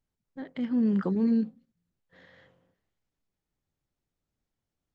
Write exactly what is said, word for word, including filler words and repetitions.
Es un, como un,